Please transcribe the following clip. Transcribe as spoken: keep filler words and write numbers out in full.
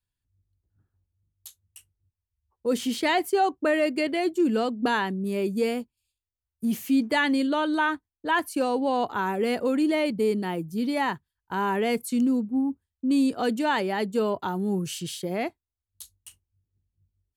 Òṣìṣẹ́ tí ó perégedé jùlọ gba àmì ẹ̀yẹ ìfidánilọ́lá láti ọwọ́ Ààrẹ orílẹ̀-èdè Nàìjíríà Ààrẹ Tinubu ní ọjọ́ àyájọ́ àwọn òṣìṣẹ́.